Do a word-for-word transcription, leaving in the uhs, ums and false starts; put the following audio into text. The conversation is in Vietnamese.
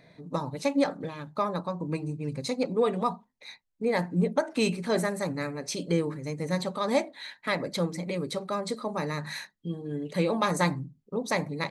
bỏ cái trách nhiệm là con là con của mình thì mình có trách nhiệm nuôi, đúng không? Nên là những bất kỳ cái thời gian rảnh nào là chị đều phải dành thời gian cho con hết. Hai vợ chồng sẽ đều phải trông con chứ không phải là um, thấy ông bà rảnh, lúc rảnh thì lại